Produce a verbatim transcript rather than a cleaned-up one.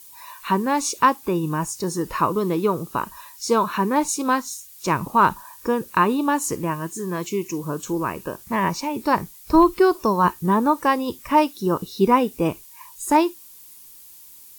話し合っています就是讨论的用法，是用話します讲话跟会います两个字呢去组合出来的。那下一段，東京都はなのかに会議を開いて、